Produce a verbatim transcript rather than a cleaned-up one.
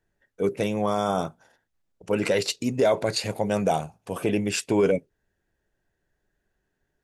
Eu tenho uma, o podcast ideal para te recomendar, porque ele mistura.